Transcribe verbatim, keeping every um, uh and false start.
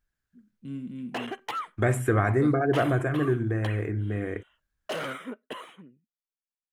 امم امم امم. بس بعدين بعد بقى ما تعمل ال ال